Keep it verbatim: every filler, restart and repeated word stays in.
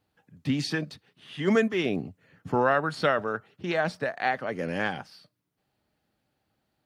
decent human being for Robert Sarver, he has to act like an ass.